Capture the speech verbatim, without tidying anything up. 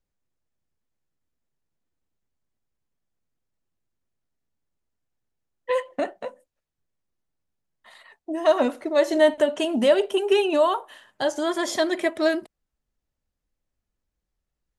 Não, eu fico imaginando quem deu e quem ganhou, as duas achando que é planta.